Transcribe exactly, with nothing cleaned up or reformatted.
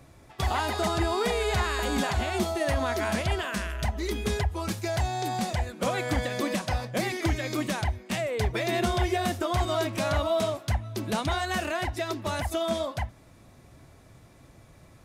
Antonio Villa y la gente de Macarena. Dime por qué. No oh, escucha, escucha, escucha, escucha. Ey, pero ya todo acabó. La mala racha pasó.